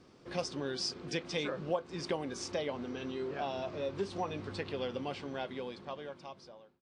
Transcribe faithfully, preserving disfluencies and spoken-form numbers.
Customers dictate sure. what is going to stay on the menu. Yeah. Uh, uh, this one in particular, the mushroom ravioli, is probably our top seller.